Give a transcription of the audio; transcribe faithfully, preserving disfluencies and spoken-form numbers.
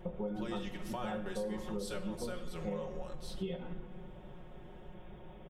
Plays you can find basically from seven on sevens and one on ones. Yeah.